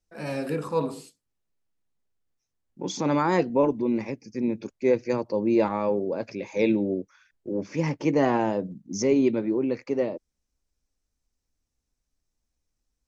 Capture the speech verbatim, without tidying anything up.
آه غير خالص. بص انا معاك برضو ان حته ان تركيا فيها طبيعه واكل حلو، وفيها كده زي ما بيقول لك كده